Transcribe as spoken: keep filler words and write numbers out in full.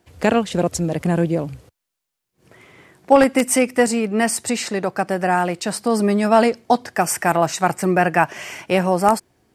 Karel Schwarzenberg narodil. Politici, kteří dnes přišli do katedrály, často zmiňovali odkaz Karla Schwarzenberga. Jeho zástup